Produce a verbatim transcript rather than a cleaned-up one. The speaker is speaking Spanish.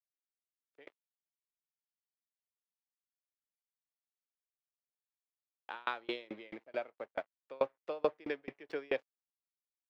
Sí. Ah, bien, bien, esa es la respuesta. Todos todos tienen veintiocho días.